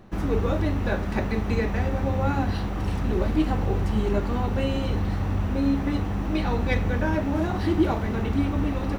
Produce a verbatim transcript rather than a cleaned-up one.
สมมติว่าเป็นแบบขัดเงินเดือนได้ไหมเพราะว่าหรือว่าให้พี่ทำโอทีแล้วก็ไม่ไม่ไม่ไม่เอาเงินก็ได้เพราะว่าให้พี่ออกไปตอนนี้พี่ก็ไม่รู้จะ